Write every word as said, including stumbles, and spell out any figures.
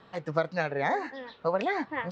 ಆಯ್ತು ಬರ್ತೀನಿ ನೋಡ್ರಿ. ಹೋಗ್ಬರ್ಲಾ?